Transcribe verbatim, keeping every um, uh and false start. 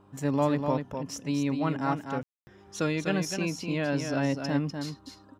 the lollipop. It's the one after. So you're gonna see it here as I attempt